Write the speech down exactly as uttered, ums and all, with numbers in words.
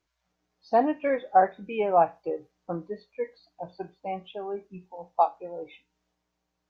Senators are to be elected from districts of substantially equal population.